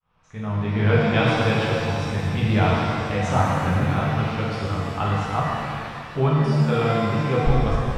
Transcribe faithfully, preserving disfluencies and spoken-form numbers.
Genau, die gehört die ganze Wertschöpfungskette ideal exakt, ne? Also da schöpfst du dann alles ab. Und äh, ein wichtiger Punkt, was